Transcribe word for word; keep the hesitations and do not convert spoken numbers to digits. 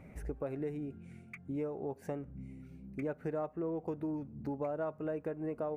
इसके पहले ही ये ऑप्शन, या फिर आप लोगों को दोबारा अप्लाई करने का